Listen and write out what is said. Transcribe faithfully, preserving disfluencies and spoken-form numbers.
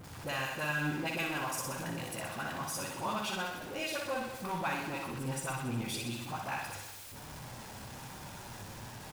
Tehát nekem nem az szokott lenni a cél, hanem az, hogy olvassanak, és akkor próbáljuk meghúzni ezt a minőségi határt.